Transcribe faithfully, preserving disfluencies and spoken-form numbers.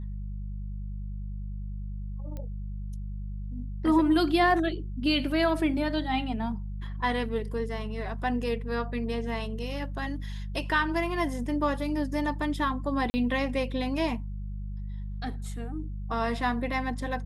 तो ऐसे। हम लोग यार गेटवे ऑफ इंडिया तो जाएंगे ना। अरे बिल्कुल जाएंगे अपन, गेटवे ऑफ इंडिया जाएंगे अपन। एक काम करेंगे ना, जिस दिन पहुंचेंगे उस दिन अपन शाम को मरीन ड्राइव देख लेंगे। अच्छा। और शाम के टाइम अच्छा लगता